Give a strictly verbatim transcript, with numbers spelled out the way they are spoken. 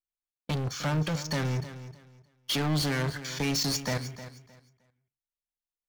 In front of them, Djoser faces them.